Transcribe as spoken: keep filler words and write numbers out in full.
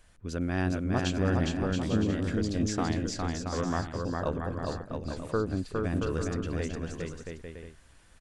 He was a man of much learning, keen interest in science, a remarkable, a fervent evangelistic faith.